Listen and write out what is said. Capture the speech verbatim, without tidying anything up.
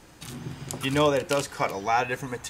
you know that it does cut a lot of different materials.